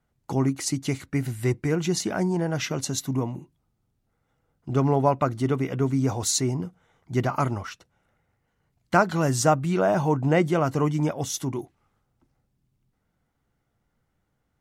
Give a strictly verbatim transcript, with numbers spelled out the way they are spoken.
kolik si těch piv vypil, že si ani nenašel cestu domů. Domlouval pak dědovi Edovi jeho syn, děda Arnošt. Takhle za bílého dne dělat rodině ostudu.